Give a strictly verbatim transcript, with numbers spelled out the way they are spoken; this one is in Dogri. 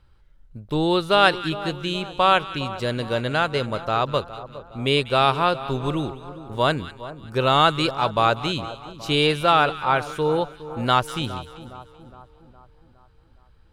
दो ज्हार इक दी भारती जनगणना दे मताबक मेघाहातुबुरु वन ग्रांऽ दी अबादी छे ज्हार अट्ठ सौ नास्सीं ही।